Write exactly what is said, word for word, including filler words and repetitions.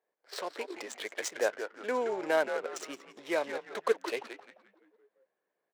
Shopping district ꯑꯁꯤꯗ ꯂꯨ ꯅꯥꯟꯗꯕ ꯑꯁꯤ ꯌꯥꯝꯅ ꯇꯨꯀꯠꯆꯩ꯫